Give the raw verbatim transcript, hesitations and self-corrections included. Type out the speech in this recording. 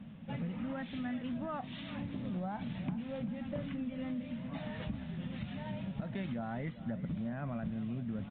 Dua sembilan ribu. Dua. Dua juta sembilan ribu. Oke okay guys, dapatnya malam ini dua